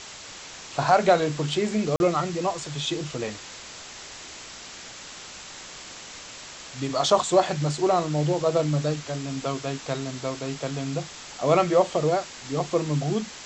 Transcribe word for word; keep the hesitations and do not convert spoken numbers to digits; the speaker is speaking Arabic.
فهرجع للبورشيزنج اقول له انا عندي نقص في الشيء الفلاني. بيبقى شخص واحد مسؤول عن الموضوع بدل ما ده يتكلم ده وده يتكلم ده وده يتكلم ده. اولا بيوفر وقت، بيوفر مجهود،